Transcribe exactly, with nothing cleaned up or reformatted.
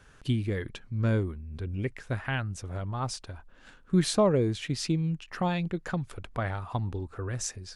He-Goat moaned and licked the hands of her master, whose sorrows she seemed trying to comfort by her humble caresses.